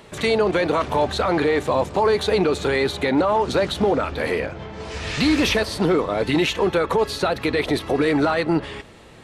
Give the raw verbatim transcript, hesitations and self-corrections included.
und Vendrap-Corps Angriff auf Pollux Industries genau sechs Monate her. Die geschätzten Hörer, die nicht unter Kurzzeitgedächtnisproblemen leiden,